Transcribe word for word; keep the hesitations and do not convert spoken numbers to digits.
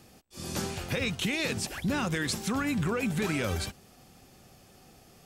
Hey kids, now there's three great videos.